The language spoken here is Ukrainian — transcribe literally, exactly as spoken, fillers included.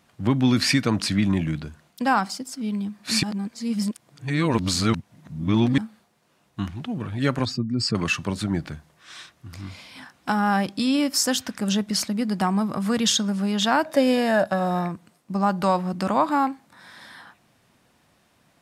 Ви були всі там цивільні люди? Так, да, всі цивільні. Всі? Було б... Добре, я просто для себе, щоб розуміти. Угу. А, і все ж таки вже після обіду, да, ми вирішили виїжджати. Була довга дорога.